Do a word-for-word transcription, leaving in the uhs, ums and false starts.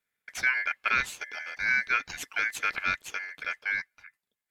L'ediziun da passa da Norega es conserva a Zentradüt.